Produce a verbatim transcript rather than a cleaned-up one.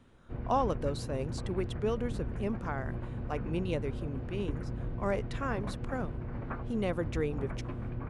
All of those things to which builders of empire, like many other human beings, are at times prone. He never dreamed of